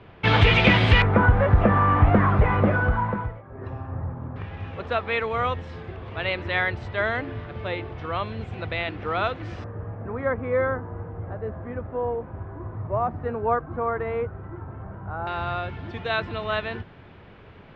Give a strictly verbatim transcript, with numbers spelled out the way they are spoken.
What's up, Vader Worlds? My name is Aaron Stern. I play drums in the band Drugs. And we are here at this beautiful Boston Warped Tour date, uh, two thousand eleven.